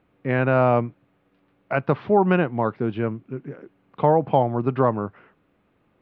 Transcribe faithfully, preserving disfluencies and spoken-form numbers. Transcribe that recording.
And um, at the four-minute mark, though, Jim, Carl Palmer, the drummer,